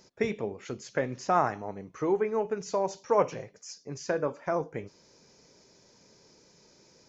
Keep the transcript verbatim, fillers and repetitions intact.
People should spend time on improving open source projects instead of helping